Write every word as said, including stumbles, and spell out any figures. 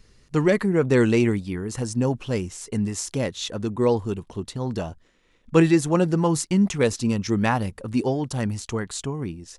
The record of their later years has no place in this sketch of the girlhood of Clotilda, but it is one of the most interesting and dramatic of the old-time historic stories.